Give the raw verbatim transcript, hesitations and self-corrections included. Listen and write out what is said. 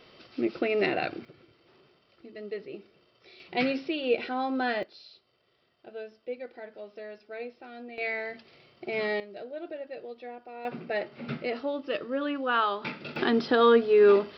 Let me clean that up. We've been busy. And you see how much of those bigger particles, there's rice on there, and a little bit of it will drop off, but it holds it really well until you